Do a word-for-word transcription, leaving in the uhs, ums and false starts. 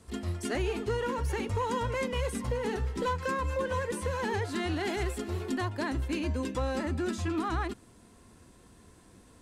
Să-i îndurop, să-i pomenesc, la capul lor să jelesc, dacă ar fi după dușmani.